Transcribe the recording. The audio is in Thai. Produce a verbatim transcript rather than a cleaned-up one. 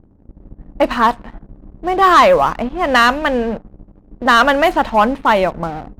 ไอ้พัดไม่ได้วะไอ้เหี้ยน้ำมันน้ำมันไม่สะท้อนไฟออกมา